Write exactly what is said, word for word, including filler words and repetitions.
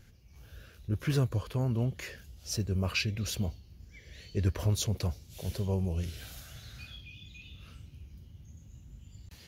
Le plus important donc, c'est de marcher doucement et de prendre son temps quand on va mourir.